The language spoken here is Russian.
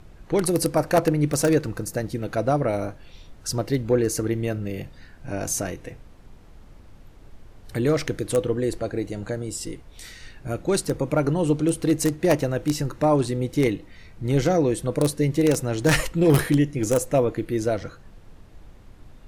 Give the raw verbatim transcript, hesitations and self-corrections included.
Пользоваться подкатами не по советам Константина Кадавра, а смотреть более современные э, сайты. Лёшка, пятьсот рублей с покрытием комиссии. Костя, по прогнозу плюс тридцать пять, а на писинг-паузе метель. Не жалуюсь, но просто интересно ждать новых летних заставок и пейзажах.